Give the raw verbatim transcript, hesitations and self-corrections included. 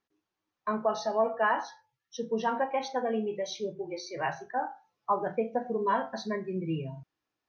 En qualsevol cas, suposant que aquesta delimitació pogués ser bàsica, el defecte formal es mantindria.